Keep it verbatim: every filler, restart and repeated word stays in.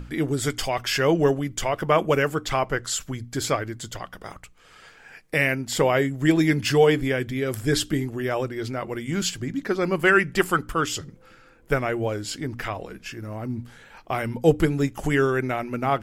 It was a talk show where we'd talk about whatever topics we decided to talk about. And so I really enjoy the idea of this being reality is not what it used to be, because I'm a very different person than I was in college. You know, I'm I'm openly queer and non-monogamous.